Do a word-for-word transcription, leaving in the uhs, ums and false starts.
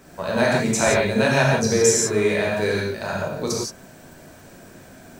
and that can be tightened. And that happens basically at the uh, what's